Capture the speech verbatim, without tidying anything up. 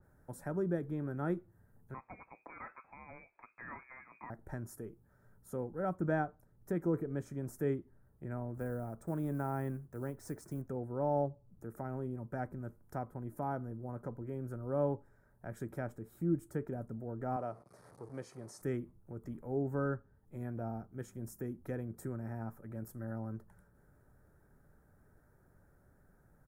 most heavily bet game of the night. Penn State. So right off the bat, take a look at Michigan State. You know, they're uh, twenty and nine. They're ranked sixteenth overall. They're finally, you know, back in the top twenty-five, and they've won a couple games in a row. Actually cashed a huge ticket at the Borgata with Michigan State with the over, and uh, Michigan State getting two and a half against Maryland.